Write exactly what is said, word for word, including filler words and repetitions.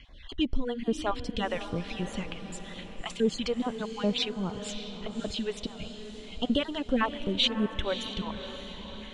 Maybe pulling herself together for a few seconds, as though she did not know where she was and what she was doing, and getting up rapidly, she moved towards the door.